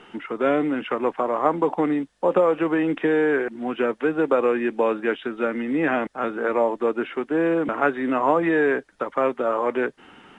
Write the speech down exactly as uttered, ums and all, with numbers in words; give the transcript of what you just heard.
شدن انشالله فراهم بکنیم. با توجه به اینکه مجوز برای بازگشت زمینی هم از عراق داده شده، هزینه های سفر در حال